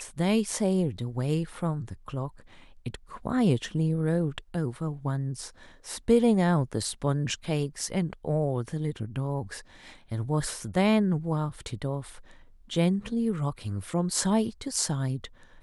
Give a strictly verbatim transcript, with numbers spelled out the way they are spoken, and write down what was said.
As they sailed away from the clock, it quietly rolled over once, spilling out the sponge cakes and all the little dogs, and was then wafted off, gently rocking from side to side,